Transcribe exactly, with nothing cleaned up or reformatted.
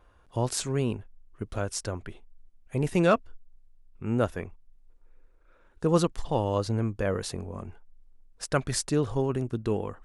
"All serene," replied Stumpy. "Anything up?" "Nothing." There was a pause, an embarrassing one, Stumpy still holding the door.